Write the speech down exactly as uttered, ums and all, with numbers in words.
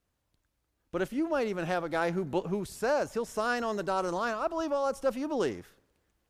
But if you might even have a guy who, who says, he'll sign on the dotted line, I believe all that stuff you believe.